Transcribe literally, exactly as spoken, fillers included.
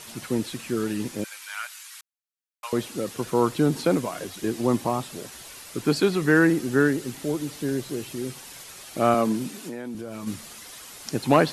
between security and that. I always prefer to incentivize it when possible. But this is a very, very important, serious issue. Um, and um, it's my